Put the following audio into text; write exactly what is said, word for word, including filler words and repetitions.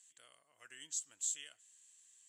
og det eneste man ser,